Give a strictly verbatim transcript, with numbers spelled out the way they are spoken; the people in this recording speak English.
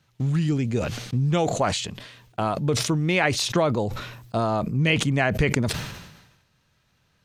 really good, no question. Uh, but for me, I struggle uh, making that pick in the